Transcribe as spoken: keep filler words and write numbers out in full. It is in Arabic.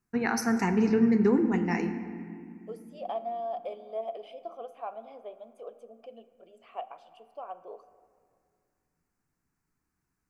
ناوية أصلًا تعملي لون من دول والّا إيه؟ بُصّي، أنا ال الحيطة خلاص هاعملها زي ما أنتِ قُلتِ، ممكن البريز ح عشان شُفته عند أختي.